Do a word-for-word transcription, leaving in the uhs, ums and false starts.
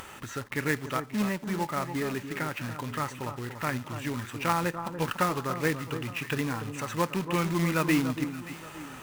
che reputa inequivocabile l'efficacia nel contrasto alla povertà e inclusione sociale apportato dal reddito di cittadinanza, soprattutto nel duemilaventi.